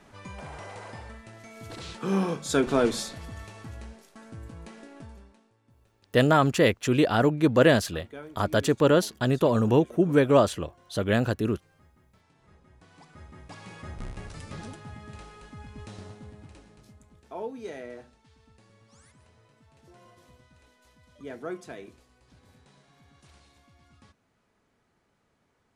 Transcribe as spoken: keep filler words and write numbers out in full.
So close. तेन्ना आमचें actually आरोग्य बरें आसलें, आतांचे परस आनी तो अणभव खूब वेगळो आसलो, सगळ्यांखातीरूच. Oh yeah. Yeah, rotate.